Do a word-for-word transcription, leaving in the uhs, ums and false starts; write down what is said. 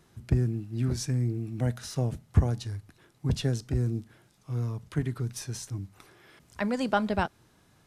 been using Microsoft Project, which has been a pretty good system. I'm really bummed about